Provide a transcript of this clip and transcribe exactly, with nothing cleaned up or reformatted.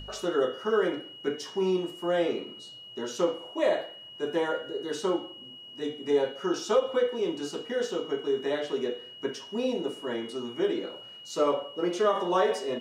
that are occurring between frames. They're so quick that they're, they're so, they, they occur so quickly and disappear so quickly that they actually get between the frames of the video. So let me turn off the lights and